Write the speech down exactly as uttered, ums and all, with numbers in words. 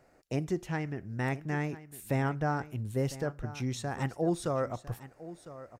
entertainment magnate, founder, investor, producer, and also a prof-